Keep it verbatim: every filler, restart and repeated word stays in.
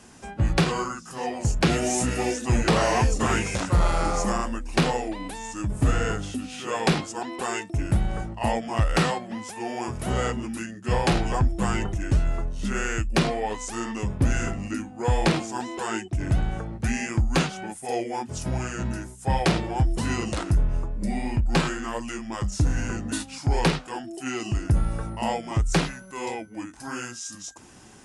Third Coast boys, most of y'all thinking designer clothes and fashion shows. I'm thinking all my albums going platinum and gold. I'm thinking Jaguars in the Bentley Rolls. I'm thinking being rich before I'm twenty-four. I'm feeling wood grain all in my tin and truck. I'm feeling all my teeth up with Prince's.